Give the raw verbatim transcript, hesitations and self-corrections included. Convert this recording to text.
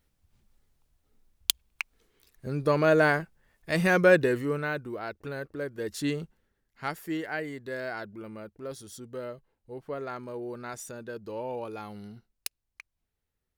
Ŋdɔmela ehiã be ɖeviwo naɖu akplẽ kple detsi hafi ayi ɖe agble me kple susu be woƒe lãmewo nasẽ ɖe dɔwɔwɔ la ŋu.